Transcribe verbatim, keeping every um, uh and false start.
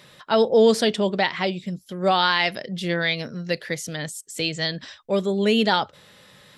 I will also talk about how you can thrive during the Christmas season or the lead up